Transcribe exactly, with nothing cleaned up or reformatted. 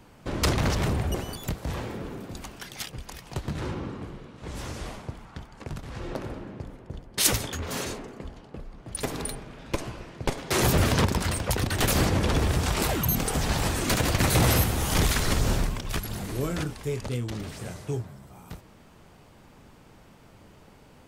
Muerte de ultratumba.